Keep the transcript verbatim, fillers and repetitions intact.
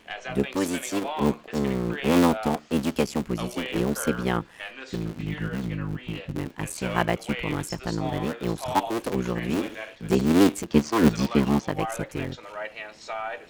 de positive. On, on, on entend éducation positive et on sait bien que nous l'avons même assez rabattu pendant un certain nombre d'années et on se rend compte aujourd'hui des limites. Quelles sont les différences avec cette,